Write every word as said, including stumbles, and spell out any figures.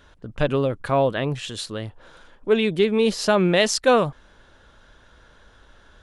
The peddler called anxiously, "Will you give me some mescal?"